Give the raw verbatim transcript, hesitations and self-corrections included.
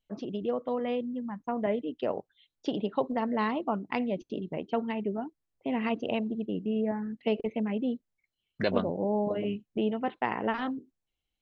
chị thì đi ô tô lên, nhưng mà sau đấy thì kiểu chị thì không dám lái, còn anh nhà chị thì phải trông hai đứa, thế là hai chị em đi thì đi ờ, thuê cái xe máy đi. Dạ Ôi vâng. dồi ôi, đi nó vất vả lắm.